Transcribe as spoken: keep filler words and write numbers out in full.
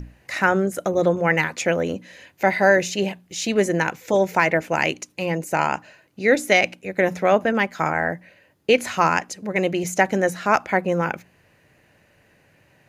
comes a little more naturally. For her, she she was in that full fight or flight and saw, you're sick, you're going to throw up in my car, it's hot, we're going to be stuck in this hot parking lot.